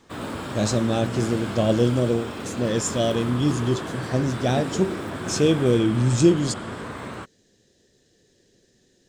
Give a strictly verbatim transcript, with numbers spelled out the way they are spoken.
Gerçekten merkezde bir dağların arasında esrarengiz bir hani gel çok şey böyle yüce bir